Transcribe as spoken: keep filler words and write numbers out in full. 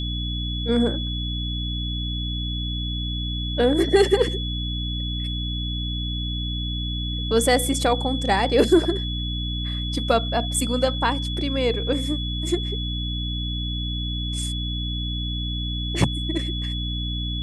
Aham. Você assiste ao contrário? Tipo, a, a segunda parte primeiro.